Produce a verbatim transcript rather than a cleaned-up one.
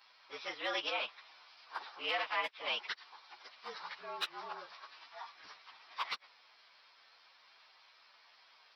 This is really gay. We gotta find a snake. This is so good.